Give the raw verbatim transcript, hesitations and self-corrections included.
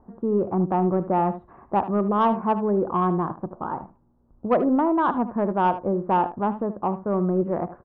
and Bangladesh that rely heavily on that supply. What you might not have heard about is that Russia is also a major exporter